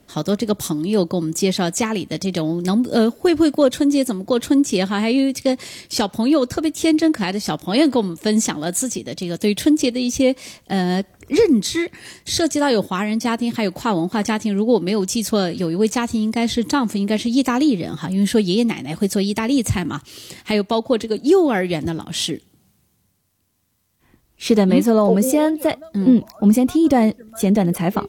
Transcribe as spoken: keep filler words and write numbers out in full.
好多这个朋友给我们介绍家里的这种能呃会不会过春节，怎么过春节哈，还有这个小朋友特别天真可爱的小朋友跟我们分享了自己的这个对春节的一些呃认知，涉及到有华人家庭还有跨文化家庭。如果我没有记错，有一位家庭应该是丈夫应该是意大利人哈，因为说爷爷奶奶会做意大利菜嘛，还有包括这个幼儿园的老师。是的，没错了。我们先在嗯，我们先听一段简短的采访。